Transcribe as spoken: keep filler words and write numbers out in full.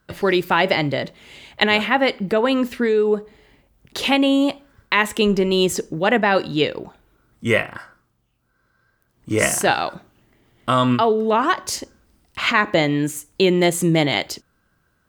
forty-five ended. And yeah. I have it going through Kenny asking Denise, what about you? Yeah. Yeah. So, um, a lot happens in this minute.